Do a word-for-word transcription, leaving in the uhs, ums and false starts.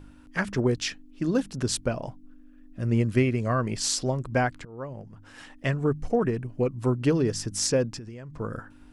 after which he lifted the spell, and the invading army slunk back to Rome and reported what Virgilius had said to the emperor.